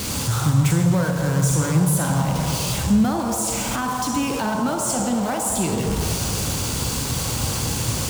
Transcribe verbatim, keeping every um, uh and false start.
hundred workers were inside. Most have to be, uh, most have been rescued.